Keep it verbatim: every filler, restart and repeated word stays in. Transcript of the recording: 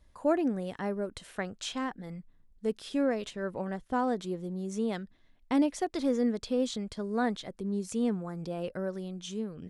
Accordingly, I wrote to Frank Chapman, the curator of ornithology of the museum, and accepted his invitation to lunch at the museum one day early in June.